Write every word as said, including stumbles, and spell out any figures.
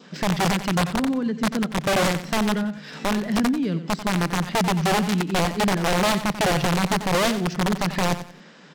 في الجهات المفرومة والتي طلقت عليها الثورة، والأهمية القصوى لتوحيد الجهود لإيلائنا وولاية احتياجات الثواب وشروط الحياة.